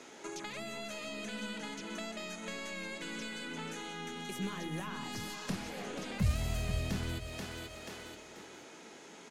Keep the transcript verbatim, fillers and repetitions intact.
It's my life.